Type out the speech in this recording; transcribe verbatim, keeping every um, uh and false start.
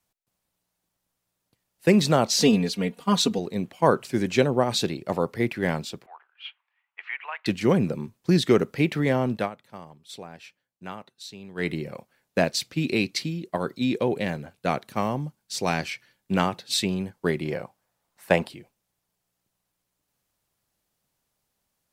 Things Not Seen is made possible in part through the generosity of our Patreon supporters. If you'd like to join them, please go to patreon.com slash notseenradio. That's P-A-T-R-E-O-N dot com slash notseenradio. Thank you.